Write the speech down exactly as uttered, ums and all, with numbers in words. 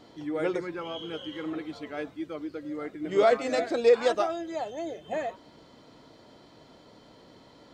UIT में जब आपने अतिक्रमण की शिकायत की तो अभी तक यूआईटी ने यूआईटी ने एक्शन ले लिया था।